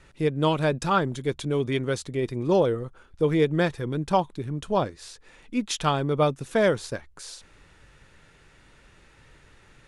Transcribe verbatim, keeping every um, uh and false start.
He had not had time to get to know the investigating lawyer, though he had met him and talked to him twice, each time about the fair sex.